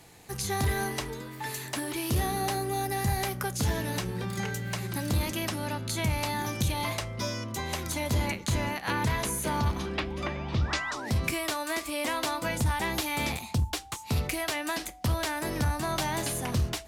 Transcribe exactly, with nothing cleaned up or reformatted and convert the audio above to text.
우리 영원할 것처럼 난 얘기 부럽지 않게 잘 될 줄 알았어. 그놈을 빌어먹을 사랑해 그 말만 듣고 나는 넘어갔어.